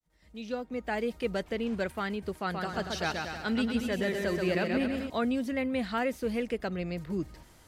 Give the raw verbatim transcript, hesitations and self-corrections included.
New York में तारीख के बदतरीन बर्फानी तूफान का खदशा, अमरीकी सदर सऊदी अरब में और न्यूजीलैंड में हारिस सुहेल के कमरे में भूत।